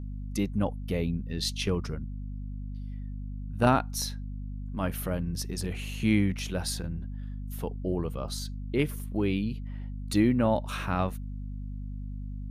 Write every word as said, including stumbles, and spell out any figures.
did not gain as children. That, my friends, is a huge lesson for all of us. If we do not have